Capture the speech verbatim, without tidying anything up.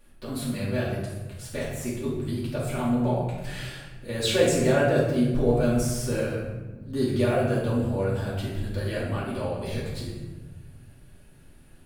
De som är väldigt spetsigt uppvikta fram och bak. Eh, Schweizergardet i påvens eh, livgarde, de har den här typen av hjälmar idag vid högtid.